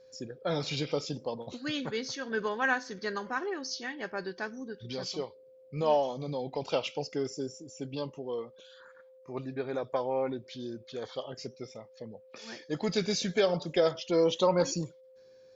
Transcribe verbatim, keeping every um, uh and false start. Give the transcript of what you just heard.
facile. Ah, un sujet facile, pardon. Oui, bien sûr, mais bon, voilà, c'est bien d'en parler aussi, hein. Il n'y a pas de tabou de toute Bien façon. sûr. Mm. Non, non, non, au contraire, je pense que c'est c'est- c'est bien pour, euh, pour libérer la parole et puis, et puis à faire accepter ça. Enfin bon. Ouais. Écoute, c'était super en tout cas. Je te, je te Oui. remercie.